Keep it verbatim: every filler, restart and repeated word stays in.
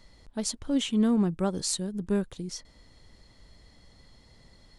I suppose you know my brothers, sir, the Berkeleys.